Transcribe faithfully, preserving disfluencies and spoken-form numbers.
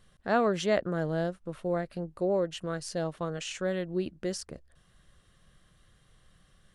Hours yet, my love, before I can gorge myself on a shredded wheat biscuit.